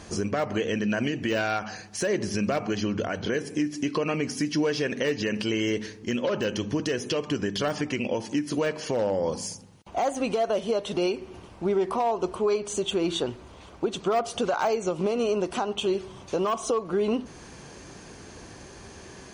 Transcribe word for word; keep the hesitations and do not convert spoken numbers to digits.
Zimbabwe and Namibia said Zimbabwe should address its economic situation urgently in order to put a stop to the trafficking of its workforce. As we gather here today, we recall the Kuwait situation, which brought to the eyes of many in the country the not-so-green